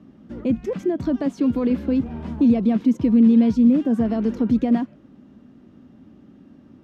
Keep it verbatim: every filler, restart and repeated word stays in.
et toute notre passion pour les fruits. Il y a bien plus que vous ne l'imaginez dans un verre de Tropicana.